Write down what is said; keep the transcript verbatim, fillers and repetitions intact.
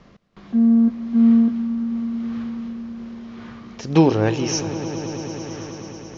ты дура алиса